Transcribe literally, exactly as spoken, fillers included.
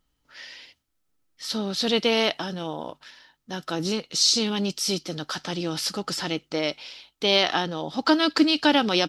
そう、それで、あの、なんかじ、神話についての語りをすごくされて、で、あの、他の国からもやっ